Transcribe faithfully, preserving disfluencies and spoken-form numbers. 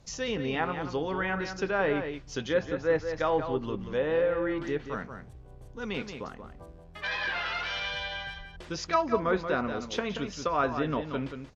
Seeing the animals all around us today suggests that their skulls would look very different. Let me explain. The skulls of most animals change with size in often